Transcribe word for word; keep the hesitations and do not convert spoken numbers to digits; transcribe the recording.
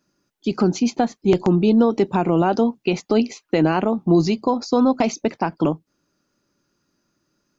Ĝi konsistas je kombino de parolado, gestoj, scenaro, muziko, sono kaj spektaklo.